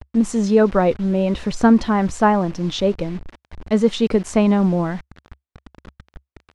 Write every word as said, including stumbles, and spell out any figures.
Missus Yeobright remained for some time silent and shaken, as if she could say no more.